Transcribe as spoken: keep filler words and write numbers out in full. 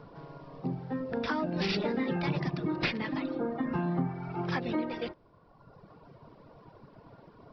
顔も知らない誰かとのつながり、壁に投げ